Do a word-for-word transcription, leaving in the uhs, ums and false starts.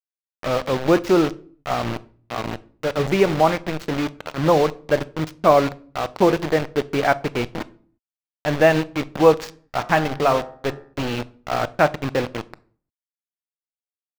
a, a virtual um, um, a V M monitoring solution node that is installed uh, co-resident with the application, and then it works uh, hand in glove with the uh, traffic intelligence.